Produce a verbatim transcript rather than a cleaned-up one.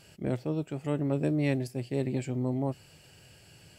Με ορθόδοξο φρόνημα δεν μιάνεις τα χέρια σου με ομόρφη